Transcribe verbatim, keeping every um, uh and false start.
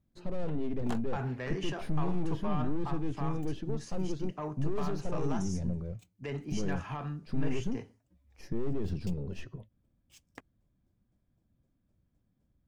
살아라는 얘기를 했는데 그때 죽는 것은 무엇에 대해 죽는 것이고 산 것은 무엇에 살아라는 얘기하는 거예요. 뭐예요? 죽는 것은 죄에 대해서 죽는 것이고